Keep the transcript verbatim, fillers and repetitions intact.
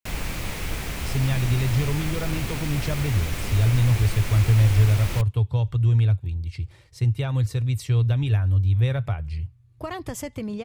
Segnali di leggero miglioramento comincia a vedersi, almeno questo è quanto emerge dal rapporto C O P duemilaquindici. Sentiamo il servizio da Milano di Vera Paggi. quarantasette miliardi